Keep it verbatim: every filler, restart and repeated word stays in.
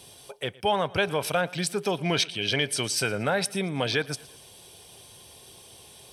е по-напред в ранг листата от мъжкия. Жените са от седемнайсети, мъжете